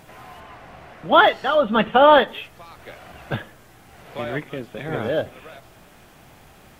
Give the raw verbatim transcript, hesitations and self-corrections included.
What? That was my touch! Enriquez error.